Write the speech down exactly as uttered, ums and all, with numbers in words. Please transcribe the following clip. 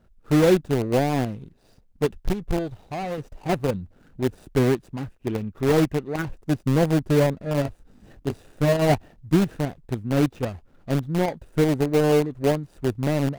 Creator wise, that peopled highest heaven with spirits masculine, create at last this novelty on earth, this fair defect of nature, and not fill the world at once with men and